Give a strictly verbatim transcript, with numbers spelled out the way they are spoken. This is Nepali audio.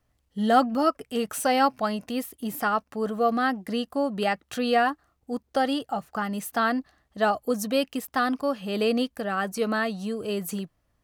लगभग एक सय पैँतिस इसापूर्वमा ग्रिको ब्याक्ट्रिया उत्तरी अफगानिस्तान र उज्बेकिस्तानको हेलेनिक राज्यमा युएझी